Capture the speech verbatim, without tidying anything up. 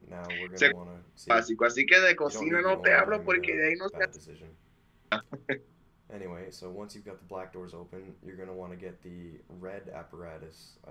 Now we're gonna want to see. Básico. Así que de cocina no te hablo porque de ahí no te. Decision. Anyway, so once you've got the black doors open, you're going to want to get the red apparatus